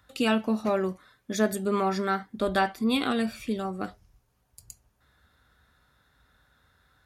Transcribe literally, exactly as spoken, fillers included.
Skutki alkoholu, rzec by można, dodatnie, ale chwilowe.